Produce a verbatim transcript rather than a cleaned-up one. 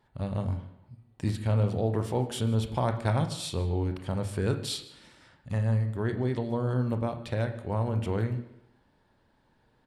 uh, these kind of older folks in this podcast, so it kind of fits. And a great way to learn about tech while enjoying